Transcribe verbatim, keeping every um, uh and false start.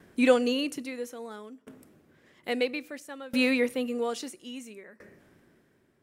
You don't need to do this alone. And maybe for some of you, you're thinking, well, it's just easier.